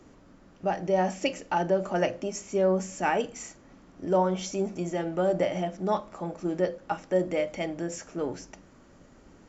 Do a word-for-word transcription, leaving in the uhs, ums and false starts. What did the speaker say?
but there are six other collective sale sites launched since December that have not concluded after their tenders closed